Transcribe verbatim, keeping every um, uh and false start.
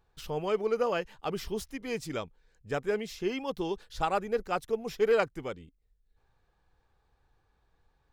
সময় বলে দেওয়ায় আমি স্বস্তি পেয়েছিলাম, যাতে আমি সেই মতো সারাদিনের কাজকর্ম সেরে রাখতে পারি।